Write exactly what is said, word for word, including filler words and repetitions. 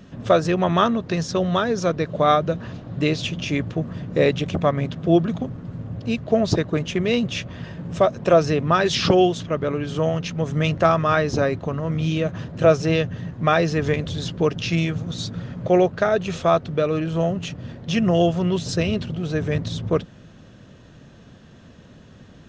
fazer uma manutenção mais adequada deste tipo é, de equipamento público e, consequentemente, trazer mais shows para Belo Horizonte, movimentar mais a economia, trazer mais eventos esportivos, colocar de fato Belo Horizonte de novo no centro dos eventos esportivos.